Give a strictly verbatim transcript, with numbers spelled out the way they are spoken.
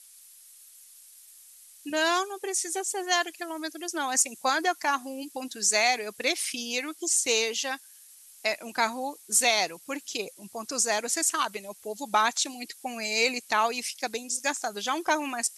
Não, não precisa ser zero quilômetros não, assim, quando é o carro um ponto zero, eu prefiro que seja, eh, um carro zero, por quê? um ponto zero você sabe, né, o povo bate muito com ele e tal, e fica bem desgastado. Já um carro mais